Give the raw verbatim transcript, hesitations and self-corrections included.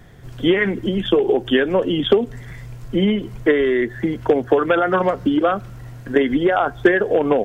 quién hizo o quién no hizo y eh, si conforme a la normativa debía hacer o no.